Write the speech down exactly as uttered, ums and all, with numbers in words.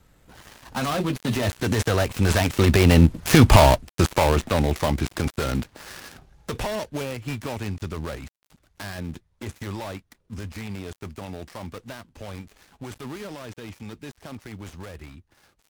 And I would suggest that this election has actually been in two parts as far as Donald Trump is concerned. The part where he got into the race, and if you like, the genius of Donald Trump at that point, was the realization that this country was ready